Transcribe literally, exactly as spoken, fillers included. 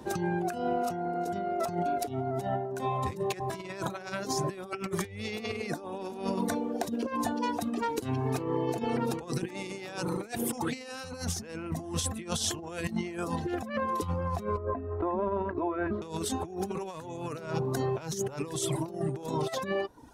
¿En qué tierras de olvido podría refugiarse el mustio sueño? Todo es oscuro ahora, hasta los rumbos